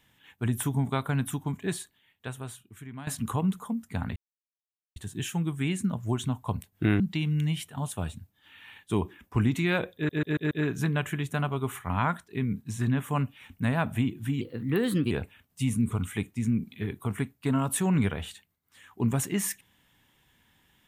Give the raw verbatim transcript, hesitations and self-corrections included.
weil die Zukunft gar keine Zukunft ist. Das, was für die meisten kommt, kommt gar nicht. Das ist schon gewesen, obwohl es noch kommt. Mhm. Dem nicht ausweichen. So, Politiker äh, äh, sind natürlich dann aber gefragt im Sinne von, naja, wie, wie lösen wir diesen Konflikt, diesen äh, Konflikt generationengerecht? Und was ist